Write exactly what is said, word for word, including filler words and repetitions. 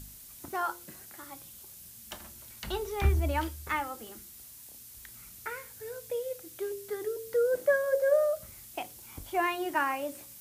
So, God. In today's video, I will be. I will be. Do, do, do, do, do, do. Okay, showing you guys